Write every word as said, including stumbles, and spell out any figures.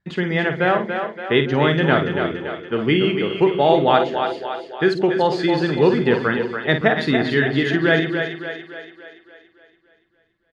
Entering the N F L, they've joined another league, the League of Football Watchers. This football season will be different, and Pepsi is here to get you ready.